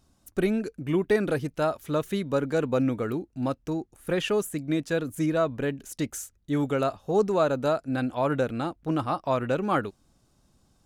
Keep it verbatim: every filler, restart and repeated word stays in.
Spring gluten ರಹಿತ fluffy burger ಬನ್ನುಗಳು ಮತ್ತು Fresho signature jeera bread sticks ಇವುಗಳ ಹೋದ್ವಾರದ ನನ್ ಆರ್ಡರ್ನ ಪುನಃ ಆರ್ಡರ್ ಮಾಡು.